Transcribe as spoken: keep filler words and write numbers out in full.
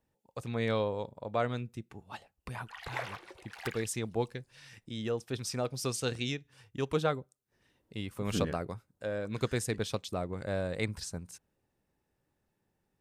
ou também ao, ao barman, tipo, olha, põe água, põe água. Tipo, tapei assim a boca e ele fez-me sinal, começou-se a rir e ele pôs água. E foi um shot de água. Uh, nunca pensei em ver shots de água. Uh, é interessante.